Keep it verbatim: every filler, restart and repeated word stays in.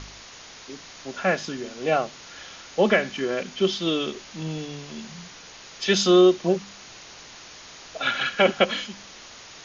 不太是原谅。我感觉就是，嗯，其实不。